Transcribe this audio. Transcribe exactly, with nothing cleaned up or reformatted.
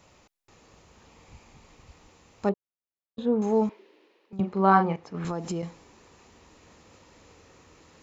Почему живу, не планет в воде?